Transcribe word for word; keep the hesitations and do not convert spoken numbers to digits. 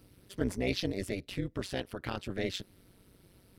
Sportsman's Nation is a two percent for conservation.